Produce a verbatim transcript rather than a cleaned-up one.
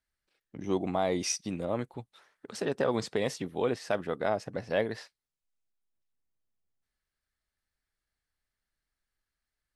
Um jogo mais dinâmico. Você já tem alguma experiência de vôlei? Você sabe jogar, sabe as regras?